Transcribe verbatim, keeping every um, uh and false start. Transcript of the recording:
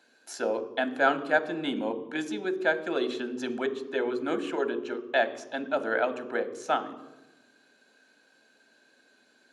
So, and found Captain Nemo busy with calculations in which there was no shortage of x and other algebraic signs.